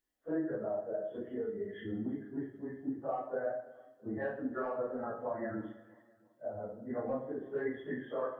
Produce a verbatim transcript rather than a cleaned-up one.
think about that security issue. We, we, we, we thought that. We had them drawn up in our plans. Uh, you know, once this phase two starts